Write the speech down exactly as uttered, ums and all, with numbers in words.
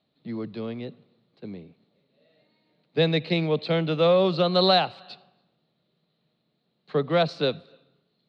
You are doing it to me. Then the king will turn to those on the left. Progressive,